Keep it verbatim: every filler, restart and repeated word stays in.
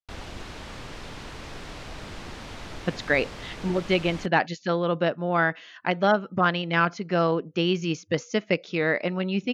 That's great. And we'll dig into that just a little bit more. I'd love, Bonnie, now to go Daisy specific here. And when you think